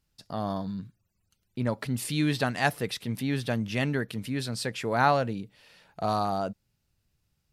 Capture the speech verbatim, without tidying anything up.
um, you know, confused on ethics, confused on gender, confused on sexuality. Uh,